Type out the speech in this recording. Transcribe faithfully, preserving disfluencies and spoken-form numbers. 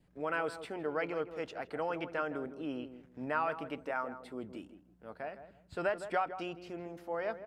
when I was tuned to regular pitch, I could only get down to an E. Now I could get down to a D. Okay? So that's drop D tuning for you.